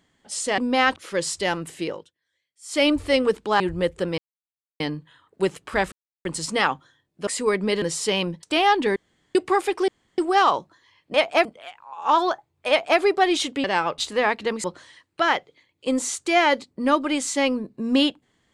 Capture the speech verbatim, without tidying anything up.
set match for a STEM field. Same thing with black, you admit them in, in with preferences. Now, those who are admitted in the same standard do perfectly well. All everybody should be out to their academic school, but instead, nobody's saying meet